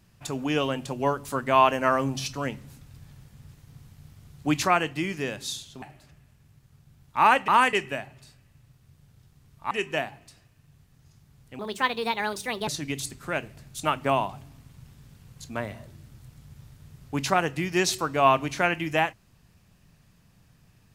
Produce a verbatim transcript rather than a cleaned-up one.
to will and to work for God in our own strength. We try to do this. I, I did that. I did that. And when we try to do that in our own strength, guess who gets the credit? It's not God. It's man. We try to do this for God. We try to do that.